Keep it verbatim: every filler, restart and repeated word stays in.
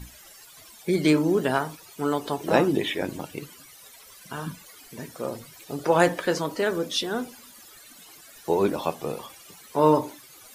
Il est où, là? On l'entend pas? Là, il est chez Anne-Marie. Ah, d'accord. On pourra être présenté à votre chien? Oh, il aura peur. Oh,